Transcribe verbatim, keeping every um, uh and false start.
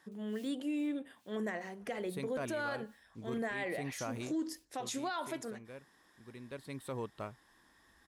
Bons légumes, on a la galette bretonne, on a Gurpreet la Singh Sahi, choucroute. Enfin, tu vois, Gurpreet en fait, Singh on a... Sanger, Gurinder Singh Sahota.